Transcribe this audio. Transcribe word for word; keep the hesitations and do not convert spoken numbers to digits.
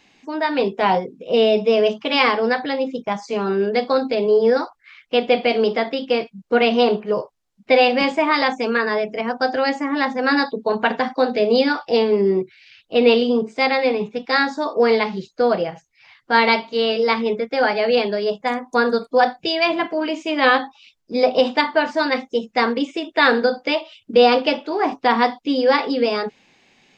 Fundamental. Eh, debes crear una planificación de contenido que te permita a ti que, por ejemplo, tres veces a la semana, de tres a cuatro veces a la semana, tú compartas contenido en, en el Instagram, en este caso, o en las historias, para que la gente te vaya viendo. Y esta, cuando tú actives la publicidad, le- estas personas que están visitándote vean que tú estás activa y vean